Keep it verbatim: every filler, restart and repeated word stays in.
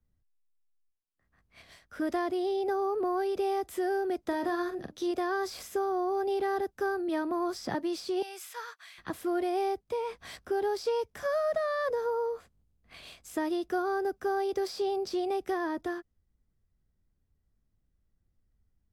二人の思い出集めたら泣き出しそうになる髪やも寂しさ溢れて苦しくなる最後の恋と信じ願った